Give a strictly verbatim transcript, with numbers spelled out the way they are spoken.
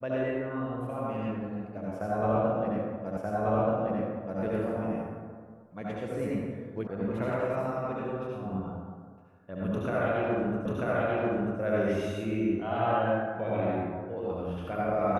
Valeu no Flamengo, né? Que tá passando lá do Flamengo, passando lá do Flamengo, bateu no Flamengo. Mas, tipo assim, eu não gostava de passar na coisa do não, mano. É muito caralho, muito caralho, travesti. Ah, pode. Porra, os caras